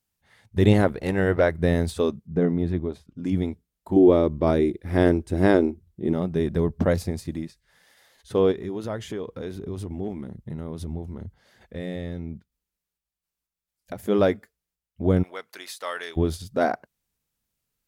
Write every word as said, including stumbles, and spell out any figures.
They didn't have internet back then, so their music was leaving Cuba by hand to hand. You know, they they were pressing C Ds. So it, it was actually it was a movement. You know, it was a movement, and I feel like when Web three started, it was that